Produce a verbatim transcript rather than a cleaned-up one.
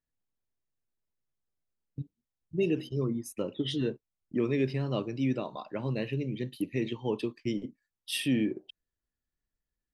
那个挺有意思的，就是有那个天堂岛跟地狱岛嘛，然后男生跟女生匹配之后就可以去